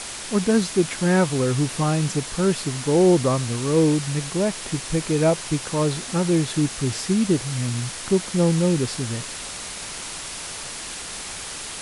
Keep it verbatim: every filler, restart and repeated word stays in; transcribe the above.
Or does the traveler who finds a purse of gold on the road neglect to pick it up because others who preceded him took no notice of it?